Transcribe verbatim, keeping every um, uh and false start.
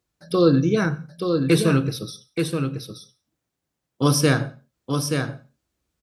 todo el día, todo el día, eso es lo que sos, eso es lo que sos. O sea, o sea,